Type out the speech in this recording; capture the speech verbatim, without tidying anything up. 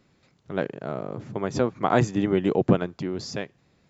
like uh for myself my eyes didn't really open until sec